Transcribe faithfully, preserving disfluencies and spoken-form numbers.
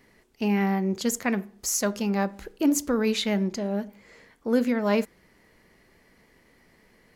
and just kind of soaking up inspiration to live your life.